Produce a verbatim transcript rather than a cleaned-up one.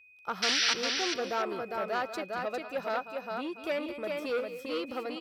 अहम् एकं वदामि, कदाचित् भवत्यः वीकेण्ड् मध्ये फ्री भवन्ति